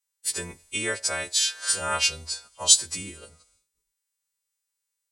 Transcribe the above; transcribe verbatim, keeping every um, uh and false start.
ten eertijds grazend als de dieren.